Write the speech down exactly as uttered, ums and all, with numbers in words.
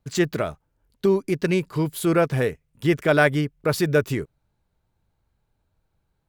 चित्र 'तू इतनी खूबसूरत है' गीतका लागि प्रसिद्ध थियो।